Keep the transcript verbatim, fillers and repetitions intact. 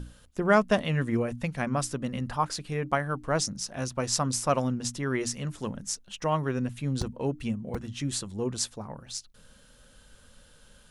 Throughout that interview, I think I must have been intoxicated by her presence, as by some subtle and mysterious influence, stronger than the fumes of opium or the juice of lotus flowers.